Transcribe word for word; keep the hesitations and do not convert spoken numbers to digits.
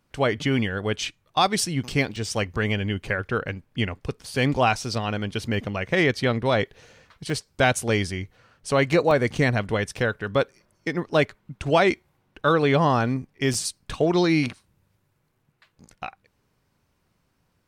Dwight Junior, which obviously you can't just like bring in a new character and, you know, put the same glasses on him and just make him like, hey, it's young Dwight. It's just, that's lazy. So I get why they can't have Dwight's character, but in, like Dwight early on is totally, uh,